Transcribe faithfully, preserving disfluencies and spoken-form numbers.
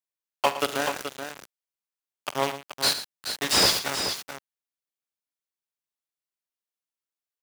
of the net amongst his